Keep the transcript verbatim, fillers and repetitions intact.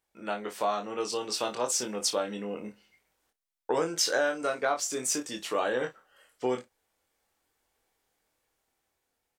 lang gefahren oder so und das waren trotzdem nur zwei Minuten. Und ähm, dann gab es den City Trial, wo